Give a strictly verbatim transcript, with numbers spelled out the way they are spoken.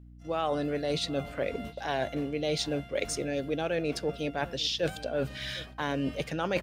well in relation of uh, in relation of BRICS. You know, we're not only talking about the shift of um, economic